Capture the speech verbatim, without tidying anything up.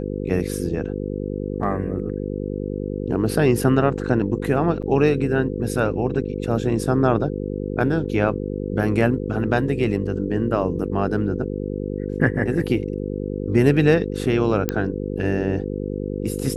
Gereksiz yere. Anladım. Ya mesela insanlar artık hani bıkıyor ama oraya giden mesela oradaki çalışan insanlar da ben dedim ki ya ben gel hani ben de geleyim dedim. Beni de aldır madem dedim. Dedi ki beni bile şey olarak hani e, istisna